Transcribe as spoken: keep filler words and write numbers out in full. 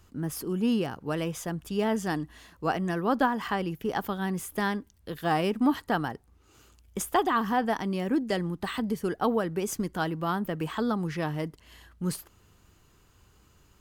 مسؤولية وليس امتيازا، وأن الوضع الحالي في أفغانستان غير محتمل. استدعى هذا أن يرد المتحدث الأول باسم طالبان ذبيح الله مجاهد